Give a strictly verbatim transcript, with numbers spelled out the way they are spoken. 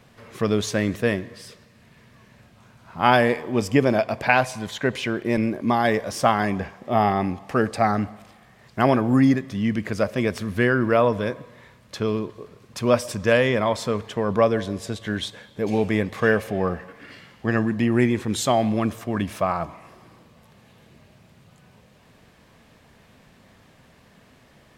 for those same things. I was given a, a passage of Scripture in my assigned um, prayer time, and I want to read it to you because I think it's very relevant to, to us today and also to our brothers and sisters that we'll be in prayer for. We're going to be reading from Psalm one forty-five.